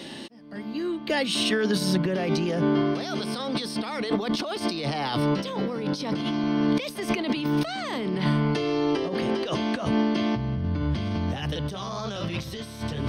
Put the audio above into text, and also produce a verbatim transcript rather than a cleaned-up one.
Are you guys sure this is a good idea? Well, the song just started. What choice do you have? Don't worry, Chucky. This is gonna be fun. Okay, go, go. At the dawn of existence,